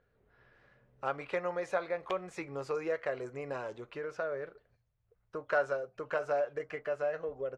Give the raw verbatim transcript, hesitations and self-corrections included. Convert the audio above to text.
A mí que no me salgan con signos zodiacales ni nada. Yo quiero saber tu casa, tu casa, ¿de qué casa de Hogwarts